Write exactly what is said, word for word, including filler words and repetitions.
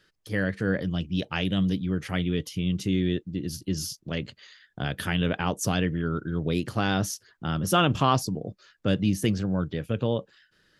character and like the item that you were trying to attune to is is like uh, kind of outside of your your weight class. Um, it's not impossible, but these things are more difficult.